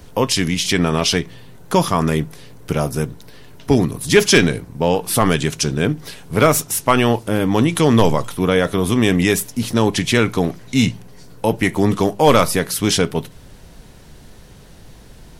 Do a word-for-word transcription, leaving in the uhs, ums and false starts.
oczywiście na naszej kochanej Pradze Północ. Dziewczyny, bo same dziewczyny, wraz z panią Moniką Nowak, która jak rozumiem jest ich nauczycielką i opiekunką oraz jak słyszę pod